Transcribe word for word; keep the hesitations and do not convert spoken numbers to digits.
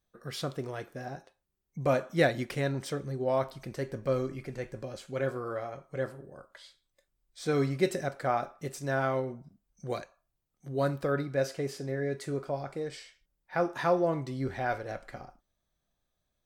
or something like that. But yeah, you can certainly walk. You can take the boat. You can take the bus. Whatever, uh, whatever works. So you get to Epcot. It's now what, one thirty best case scenario, two o'clock ish. How how long do you have at Epcot?